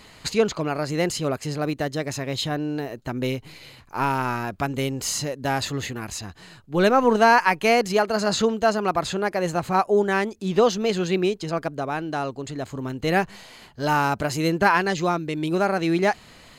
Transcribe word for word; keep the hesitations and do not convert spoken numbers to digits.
Qüestions com la residència o l'accés a l'habitatge que segueixen també eh, pendents de solucionar-se. Volem abordar aquests i altres assumptes amb la persona que des de fa un any i dos mesos i mig és al capdavant del Consell de Formentera, la presidenta Anna Joan. Benvinguda a Ràdio Illa.